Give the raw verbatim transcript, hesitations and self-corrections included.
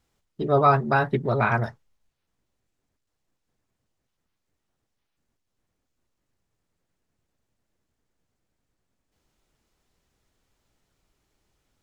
ที่ว่าบ้านบ้านสิบกว่าล้านอ่ะ